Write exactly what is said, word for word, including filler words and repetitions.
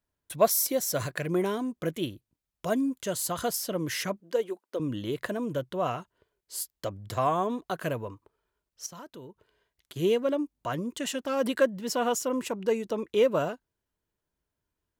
स्वस्य सहकर्मिणां प्रति पञ्चसहस्रं शब्दयुक्तं लेखनं दत्त्वा स्तब्धाम् अकरवम्, सा तु केवलं पञ्चशताधिकद्विसहस्रं शब्दयुतम् एव।